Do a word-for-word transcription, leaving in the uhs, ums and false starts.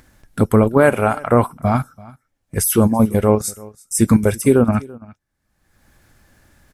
Dopo la guerra, Rohrbach e sua moglie Rose si convertirono al